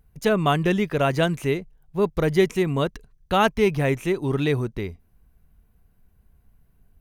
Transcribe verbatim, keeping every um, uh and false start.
च्या मांडलिक राजांचे व प्रजेचे मत का ते घ्यायचे उरले होते.